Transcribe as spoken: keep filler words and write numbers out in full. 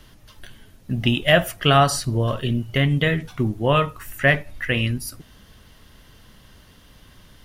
The F-class were intended to work freight trains.